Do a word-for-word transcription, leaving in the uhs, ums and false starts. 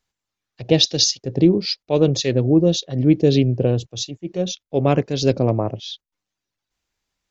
Aquestes cicatrius poden ser degudes a lluites intraespecífiques o marques de calamars.